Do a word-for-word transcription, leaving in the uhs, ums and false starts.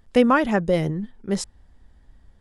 They might have been mis-